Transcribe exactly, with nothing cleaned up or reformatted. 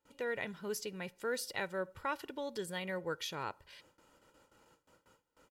third, I'm hosting my first ever Profitable Designer Workshop.